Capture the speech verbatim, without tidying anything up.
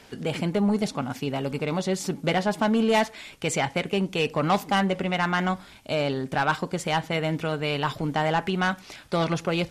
de gente muy desconocida. Lo que queremos es ver a esas familias, que se acerquen, que conozcan de primera mano el trabajo que se hace dentro de la Junta de la Pima, todos los proyectos